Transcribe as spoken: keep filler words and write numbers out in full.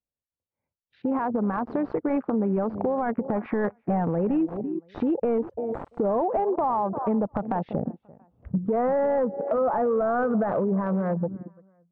She has a master's degree from the Yale School of Architecture, and ladies, she is so involved in the profession. Yes, oh, I love that we have her as a